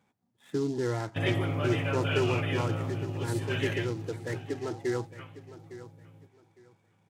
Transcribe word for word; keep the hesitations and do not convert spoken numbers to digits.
Soon thereafter, the structure was largely dismantled because of defective materials.